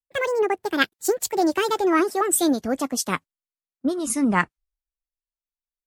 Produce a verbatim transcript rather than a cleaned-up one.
森に登ってから新築でにかい建てのアンヒ温泉に到着した。目に澄んだ。